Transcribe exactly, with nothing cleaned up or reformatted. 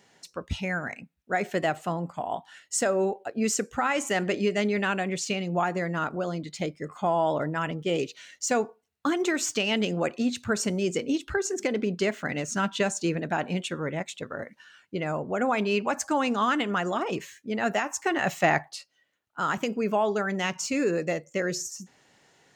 preparing, right, for that phone call. So you surprise them, but you then you're not understanding why they're not willing to take your call or not engage. So understanding what each person needs, and each person's going to be different. It's not just even about introvert, extrovert. You know, what do I need? What's going on in my life? You know, that's going to affect, uh, I think we've all learned that too, that there's